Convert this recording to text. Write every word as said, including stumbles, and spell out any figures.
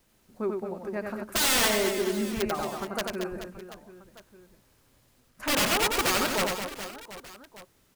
거의 못 본 것 같아. 그냥 각자의 그 음식이 나와. 각자 그 잘 나가는 것도 많을 것 같아.